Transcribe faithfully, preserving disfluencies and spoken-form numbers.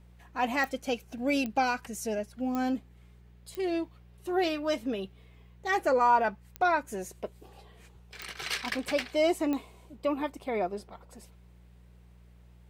I'd have to take three boxes, so that's one, two, three with me. That's a lot of boxes, but I can take this and don't have to carry all those boxes.